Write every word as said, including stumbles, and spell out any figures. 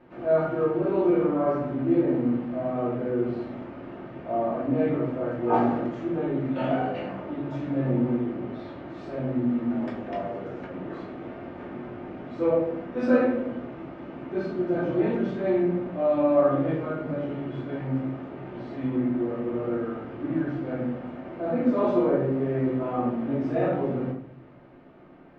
after a little bit of a rise at the beginning, uh, there's uh, a negative effect where too many people in too many mediums, sending people multiply their things. So this this is potentially interesting, uh, or you may find potentially interesting to see what, what other readers think. I think it's also a, a um, an example of the